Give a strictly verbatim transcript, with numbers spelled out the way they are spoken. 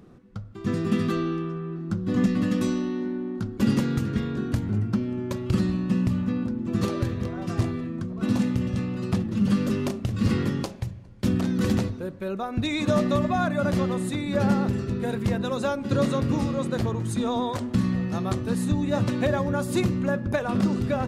Pepe el bandido, todo el barrio le conocía, que hervía de los antros oscuros de corrupción. La amante suya era una simple pelandusca